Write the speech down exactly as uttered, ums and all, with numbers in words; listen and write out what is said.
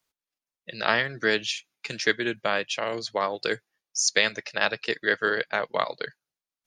An iron bridge, contributed by Charles Wilder, spanned the Connecticut River at Wilder.